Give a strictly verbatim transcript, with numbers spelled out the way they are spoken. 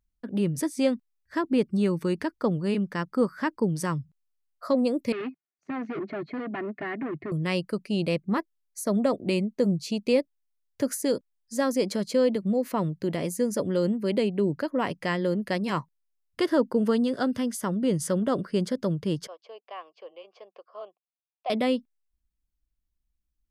đặc điểm rất riêng, khác biệt nhiều với các cổng game cá cược khác cùng dòng. Không những thế, giao diện trò chơi bắn cá đổi thưởng này cực kỳ đẹp mắt, sống động đến từng chi tiết. Thực sự, giao diện trò chơi được mô phỏng từ đại dương rộng lớn với đầy đủ các loại cá lớn cá nhỏ. Kết hợp cùng với những âm thanh sóng biển sống động khiến cho tổng thể trò chơi càng trở nên chân thực hơn. Tại đây,